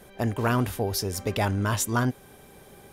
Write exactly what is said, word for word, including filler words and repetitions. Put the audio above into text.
and ground forces began mass land